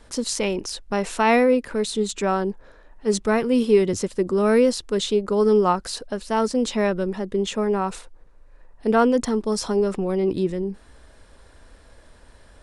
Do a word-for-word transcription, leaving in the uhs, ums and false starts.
of saints, by fiery coursers drawn, as brightly hued as if the glorious, bushy, golden locks of thousand cherubim had been shorn off, and on the temples hung of morn and even.